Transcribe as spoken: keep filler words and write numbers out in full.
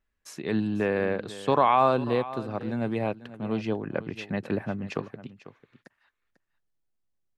ال- السرعة اللي هي بتظهر لنا بيها التكنولوجيا والابليكيشنات اللي احنا بنشوفها دي.